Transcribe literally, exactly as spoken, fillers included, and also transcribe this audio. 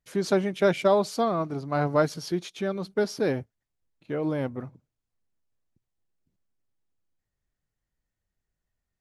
Difícil a gente achar o San Andreas, mas Vice City tinha nos P C, que eu lembro.